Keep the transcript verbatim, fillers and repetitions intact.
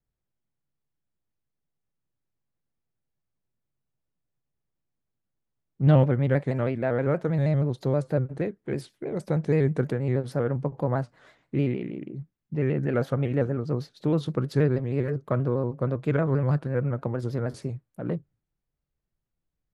No, pues mira que no, y la verdad también a mí me gustó bastante, pues fue bastante entretenido saber un poco más y- de, de las familias de los dos. Estuvo súper chévere, Miguel. Cuando, cuando quiera volvemos a tener una conversación así, ¿vale?